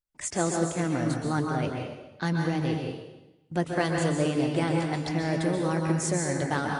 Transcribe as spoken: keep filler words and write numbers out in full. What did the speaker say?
X tells the cameras bluntly, "I'm ready." But friends Elena Gant and Tara Joel are concerned about